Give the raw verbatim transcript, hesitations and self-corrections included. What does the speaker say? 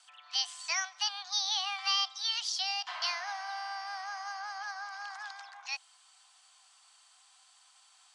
There's something here that you should know.